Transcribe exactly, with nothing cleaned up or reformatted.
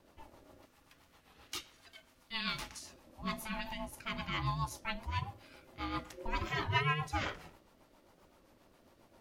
And once everything's covered on a little sprinkling, uh, we're going to hit right on top.